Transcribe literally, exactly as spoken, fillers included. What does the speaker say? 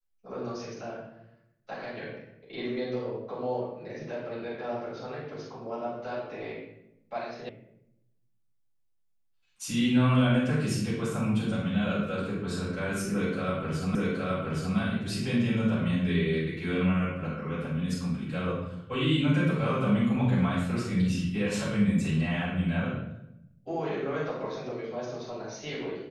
No, no, sí está, está cañón. Ir viendo cómo necesita aprender cada persona y pues cómo adaptarte para enseñar. Sí, no, la neta que sí te cuesta mucho también adaptarte pues a cada estilo de cada persona, de cada persona. Y pues sí te entiendo también de, de que de una hora para carrera también es complicado. Oye, ¿y no te ha tocado también como que maestros que ni siquiera saben enseñar ni nada? Uy, el noventa por ciento de mis maestros son así, güey.